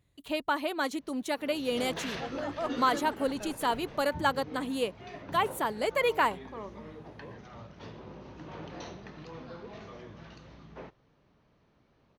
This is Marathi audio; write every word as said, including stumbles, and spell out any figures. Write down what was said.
ही खेप आहे माझी तुमच्याकडे येण्याची. माझ्या खोलीची चावी परत लागत नाहीये. काय चाललंय तरी काय?